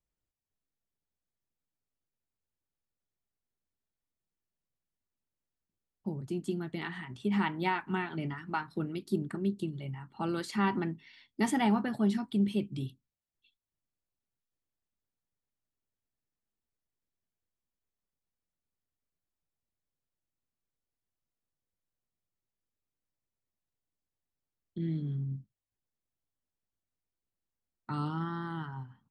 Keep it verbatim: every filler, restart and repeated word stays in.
โหจริงๆมันเป็นอาหารที่ทานยากมากเลยนะบางคนไม่กินก็ไม่กินเลยนะเพราะรสชาติมันงั้นแสดงว่าเป็นคนชอบกินเผ็ดดิอืมอ่า